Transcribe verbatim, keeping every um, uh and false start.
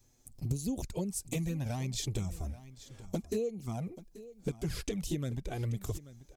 besucht uns in den rheinischen Dörfern. Und irgendwann wird bestimmt jemand mit einem Mikrofon